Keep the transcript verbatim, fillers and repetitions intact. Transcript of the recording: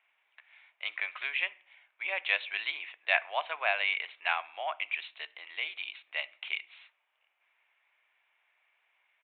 In conclusion, we are just relieved that Water Valley is now more interested in ladies than kids.